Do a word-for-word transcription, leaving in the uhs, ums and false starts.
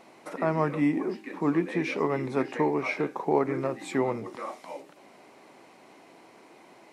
Einmal die politisch-organisatorische Koordination.